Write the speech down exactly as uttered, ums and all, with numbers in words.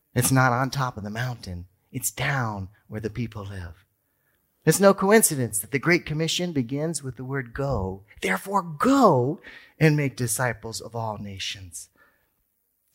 It's not on top of the mountain. It's down where the people live. It's no coincidence that the Great Commission begins with the word go. Therefore, go and make disciples of all nations.